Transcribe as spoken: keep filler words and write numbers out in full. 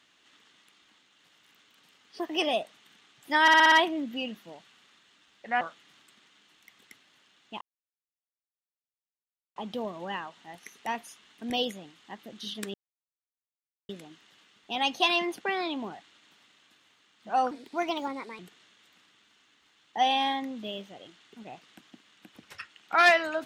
Look at it. It's not even beautiful. Yeah. Adore. Wow. That's that's amazing. That's just amazing. And I can't even sprint anymore. Oh, we're gonna go on that mine. And day setting. Okay. Alright, let's